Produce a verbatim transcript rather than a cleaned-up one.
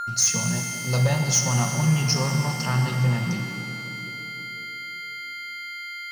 La band suona ogni giorno tranne il venerdì.